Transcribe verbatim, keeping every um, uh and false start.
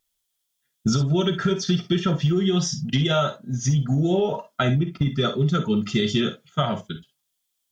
So wurde kürzlich Bischof Julius Gia Zhiguo, ein Mitglied der Untergrundkirche, verhaftet.